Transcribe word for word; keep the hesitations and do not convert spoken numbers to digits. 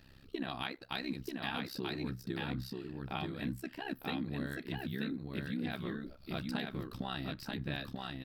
You know, I I think it's you know absolutely I think it's doing. absolutely worth um, doing. And it's the kind of thing um, where if you're where if you have a, a type of client, a type that of client